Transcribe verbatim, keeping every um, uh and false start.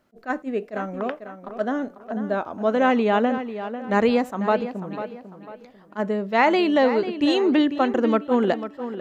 உட்காத்தி வைக்கிறாங்களோ அப்பதான் அந்த முதலாளியால நிறைய சம்பாதிக்க முடியும். அது வேலையில டீம் பில்ட் பண்றது மட்டும் இல்ல,